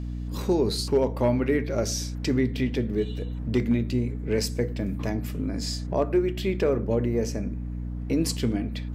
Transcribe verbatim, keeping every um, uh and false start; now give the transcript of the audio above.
hosts who accommodate us to be treated with dignity, respect, and thankfulness? Or do we treat our body as an instrument